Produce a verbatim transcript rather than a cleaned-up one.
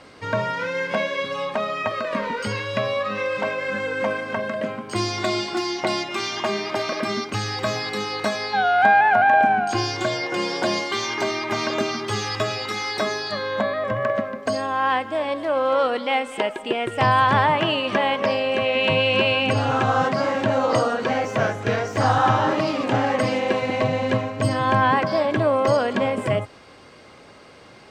सत्य साई हरे, नादलोल सत्य साई हरे, नादलोल सत्य